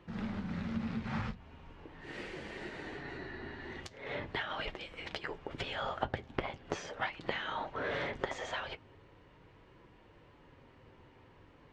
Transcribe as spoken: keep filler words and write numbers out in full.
Now, if, if you feel a bit tense right now, this is how you